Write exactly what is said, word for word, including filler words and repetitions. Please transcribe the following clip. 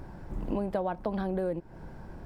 มึงจะวัดตรงทางเดิน